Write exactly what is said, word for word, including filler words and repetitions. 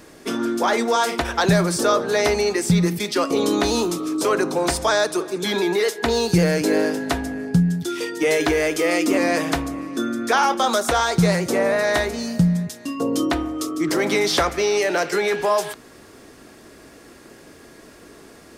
Why, why? I never stop learning, they see the future in me. So they conspire to eliminate me, yeah, yeah. Yeah, yeah, yeah, yeah. God by my side, yeah, yeah. You drinking champagne and I drinking pop.